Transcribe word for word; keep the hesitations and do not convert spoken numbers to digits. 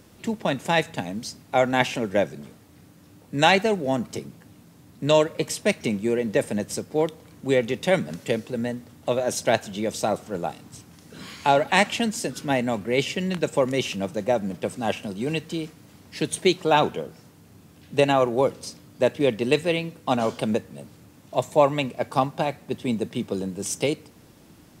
two point five times our national revenue. Neither wanting nor expecting your indefinite support, we are determined to implement a strategy of self-reliance. Our actions since my inauguration in the formation of the Government of National Unity should speak louder than our words that we are delivering on our commitment of forming a compact between the people in the state